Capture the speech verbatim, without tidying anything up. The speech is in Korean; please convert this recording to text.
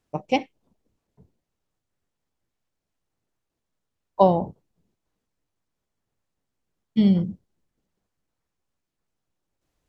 이렇게? 어, 음,